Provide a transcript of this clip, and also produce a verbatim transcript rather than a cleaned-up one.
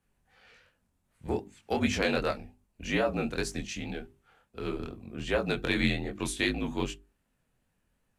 Obyčajná daň, žiadne trestný čin, žiadne previnenie, proste jednoducho